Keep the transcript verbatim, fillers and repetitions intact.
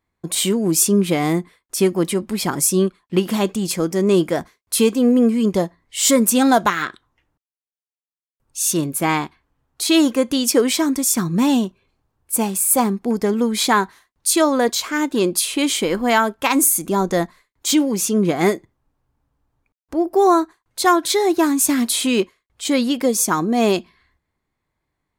取五星人，结果就不小心离开地球的那个决定命运的瞬间了吧？现在这个地球上的小妹在散步的路上救了差点缺水会要干死掉的植物星人。不过照这样下去，这一个小妹